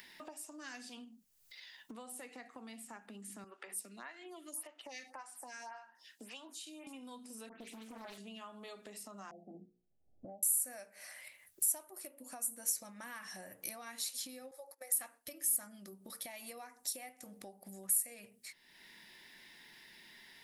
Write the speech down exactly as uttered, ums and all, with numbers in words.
O personagem. Você quer começar pensando o personagem ou você quer passar vinte minutos aqui tentando adivinhar o meu personagem? Nossa, só porque por causa da sua marra, eu acho que eu vou começar pensando, porque aí eu aquieto um pouco você.